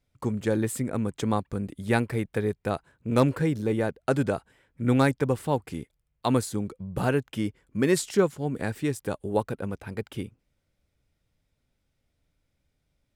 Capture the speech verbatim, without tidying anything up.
ꯀꯨꯝꯖꯥ ꯂꯤꯁꯤꯡ ꯑꯃ ꯆꯃꯥꯄꯟ ꯌꯥꯡꯈꯩ ꯇꯔꯦꯠꯇ ꯉꯝꯈꯩ ꯂꯩꯌꯥꯠ ꯑꯗꯨꯗ ꯅꯨꯡꯉꯥꯏꯇꯕ ꯐꯥꯎꯈꯤ ꯑꯃꯁꯨꯡ ꯚꯥꯔꯠꯀꯤ ꯃꯤꯅꯤꯁꯇ꯭ꯔꯤ ꯑꯣꯐ ꯍꯣꯝ ꯑꯦꯐꯤꯌꯔꯁꯇ ꯋꯥꯀꯠ ꯑꯃ ꯊꯥꯡꯒꯠꯈꯤ꯫